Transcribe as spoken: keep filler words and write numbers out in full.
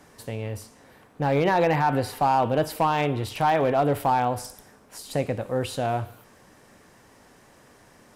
thing is. Now you're not going to have this file, but that's fine. Just try it with other files. Let's take it to Ursa.